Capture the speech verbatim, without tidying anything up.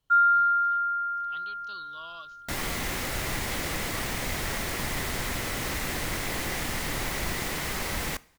Under the laws.